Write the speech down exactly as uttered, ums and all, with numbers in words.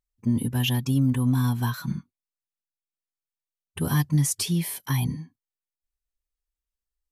über Jardim du Mar wachen. Du atmest tief ein.